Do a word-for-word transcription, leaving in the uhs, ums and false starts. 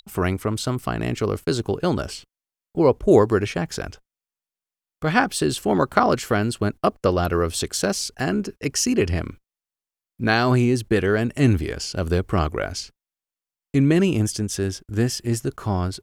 suffering from some financial or physical illness, or a poor British accent. Perhaps his former college friends went up the ladder of success and exceeded him. Now he is bitter and envious of their progress. In many instances, this is the cause